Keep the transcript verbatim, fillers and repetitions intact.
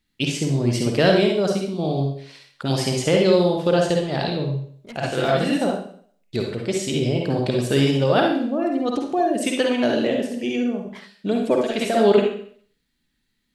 Buenísimo, y se me queda viendo así como, como si en serio fuera a hacerme algo. Hasta a veces yo creo que sí, ¿eh? Como que me está diciendo, ánimo, ánimo, tú puedes, sí termina de leer ese libro. No importa que sea aburrido.